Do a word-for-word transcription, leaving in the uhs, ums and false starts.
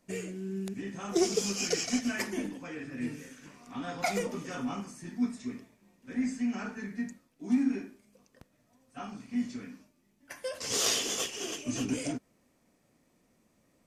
Та бүхэн найдны тухай ярьж манай хотын хөтөлбөр манд сэргүүцж байна. Парисын ард иргэдэд үер зам хийж байна.